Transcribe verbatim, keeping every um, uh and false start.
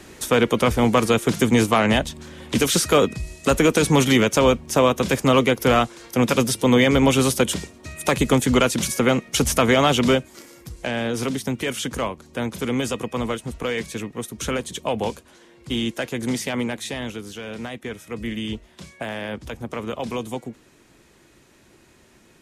Sfery potrafią bardzo efektywnie zwalniać i to wszystko, dlatego to jest możliwe. Cała, cała ta technologia, która, którą teraz dysponujemy, może zostać w takiej konfiguracji przedstawiona, przedstawiona żeby e, zrobić ten pierwszy krok, ten, który my zaproponowaliśmy w projekcie, żeby po prostu przelecieć obok i tak jak z misjami na Księżyc, że najpierw robili e, tak naprawdę oblot wokół